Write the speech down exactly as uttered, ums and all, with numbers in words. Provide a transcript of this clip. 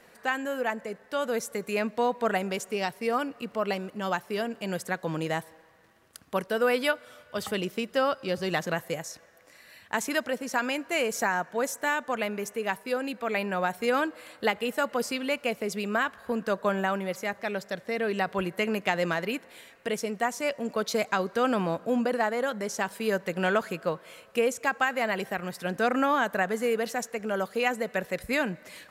apostando durante todo este tiempo por la investigación y por la innovación en nuestra comunidad. Por todo ello, os felicito y os doy las gracias. Ha sido precisamente esa apuesta por la investigación y por la innovación la que hizo posible que Cesbimab, junto con la Universidad Carlos tercero y la Politécnica de Madrid, presentase un coche autónomo, un verdadero desafío tecnológico, que es capaz de analizar nuestro entorno a través de diversas tecnologías de percepción,